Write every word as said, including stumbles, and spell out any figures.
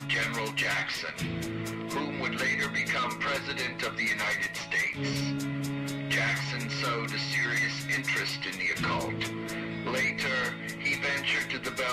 General Jackson, whom would later become President of the United States. Jackson showed a serious interest in the occult. Later, he ventured to the